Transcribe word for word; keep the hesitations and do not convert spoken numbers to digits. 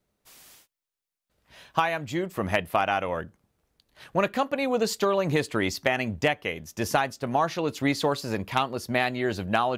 Hi, I'm Jude from head fi dot org. When a company with a sterling history spanning decades decides to marshal its resources and countless man-years of knowledge